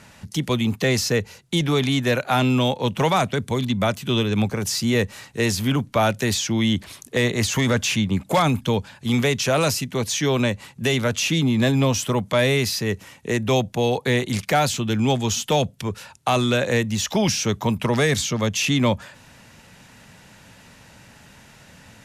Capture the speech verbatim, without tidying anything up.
tipo di intese i due leader hanno trovato, e poi il dibattito delle democrazie eh, sviluppate sui, eh, sui vaccini. Quanto invece alla situazione dei vaccini nel nostro paese eh, dopo eh, il caso del nuovo stop al eh, discusso e controverso vaccino